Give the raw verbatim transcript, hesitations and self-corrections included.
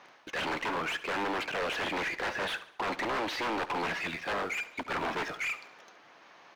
alternativos que han demostrado ser ineficaces continúan siendo comercializados y promovidos.